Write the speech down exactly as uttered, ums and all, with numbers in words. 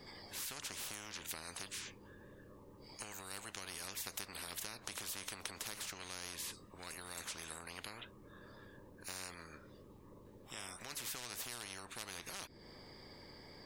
such a huge advantage over everybody else that didn't have that, because you can contextualize what you're actually learning about. Um, yeah. Once you saw the theory, you were probably like, oh,